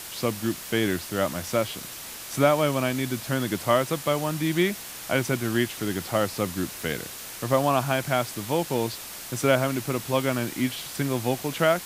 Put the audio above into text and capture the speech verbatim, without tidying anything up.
subgroup faders throughout my session. So that way when I need to turn the guitars up by one D B, I just had to reach for the guitar subgroup fader. Or if I want to high pass the vocals, instead of having to put a plug on in each single vocal track,